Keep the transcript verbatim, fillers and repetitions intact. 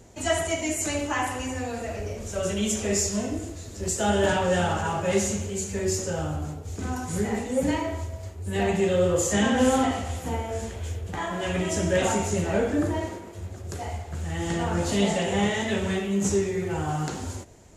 We just did this swing class and these are the moves that we did. So it was an East Coast swing. So we started out with our, our basic East Coast um, oh, routine. Set, and then set, we did a little sand set, set, and then we did some basics in open. Set, set, and we changed the hand and went into uh,